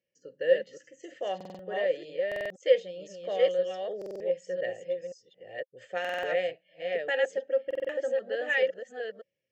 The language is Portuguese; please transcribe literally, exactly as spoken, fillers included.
estudantes que se formam por aí, seja em escolas ou universidades. O fato é que para se apropriar da mudança